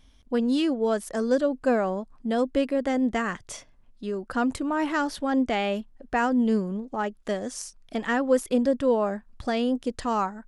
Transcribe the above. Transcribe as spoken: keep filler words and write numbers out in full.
When you was a little girl, no bigger than that, you come to my house one day about noon like this, and I was in the door playing guitar.